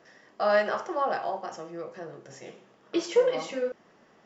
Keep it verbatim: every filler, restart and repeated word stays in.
uh and after a while like all parts of Europe kind of look the same after a while